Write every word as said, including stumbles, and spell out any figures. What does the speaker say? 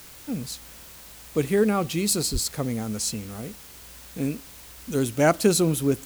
But here now Jesus is coming on the scene, right? And there's baptisms with